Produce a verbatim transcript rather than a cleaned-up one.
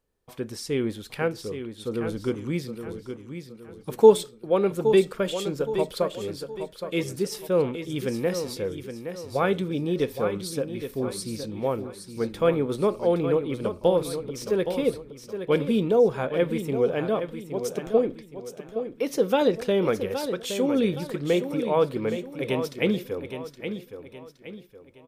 after the series was cancelled, so there was a good reason for it. Of course, one of the big questions that pops up is, is this film even necessary? Why do we need a film set before season one, when Tonya was not only not even a boss, but still a kid? When we know how everything will end up, what's the point? It's a valid claim, I guess, but surely you could make the argument against any film.